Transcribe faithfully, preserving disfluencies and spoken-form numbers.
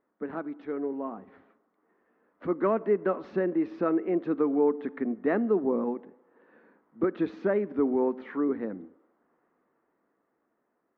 but have eternal life. For God did not send his Son into the world to condemn the world, but to save the world through him.